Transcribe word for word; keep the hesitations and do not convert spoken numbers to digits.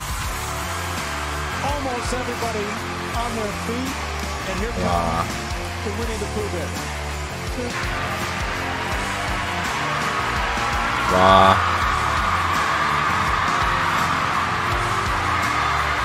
Almost everybody on their feet, and here comes wow. the Winnie the Pooh bit. Wow.